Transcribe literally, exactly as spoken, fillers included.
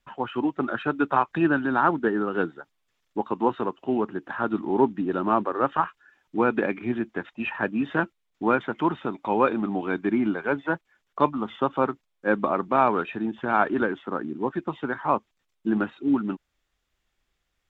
وشروطا أشد تعقيدا للعودة إلى غزة. وقد وصلت قوة الاتحاد الأوروبي إلى معبر رفح وبأجهزة تفتيش حديثة، وسترسل قوائم المغادرين لغزة قبل السفر ب أربعة وعشرين ساعة إلى إسرائيل. وفي تصريحات لمسؤول من